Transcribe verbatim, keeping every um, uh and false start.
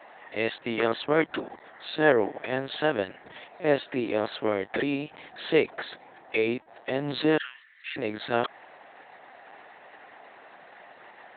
S T L squared two, zero, and seven. S T L squared three, six, eight, and zero. Exact.